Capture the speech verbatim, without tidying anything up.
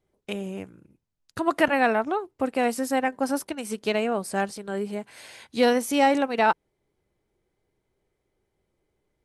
eh, como que regalarlo, porque a veces eran cosas que ni siquiera iba a usar, sino dije, yo decía y lo miraba